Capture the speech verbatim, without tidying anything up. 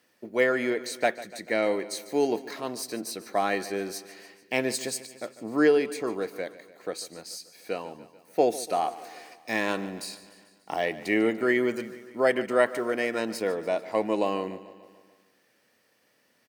where you expect it to go. It's full of constant surprises, and it's just a really terrific Christmas film, full stop. And I do agree with the writer-director Renee Manzur that Home Alone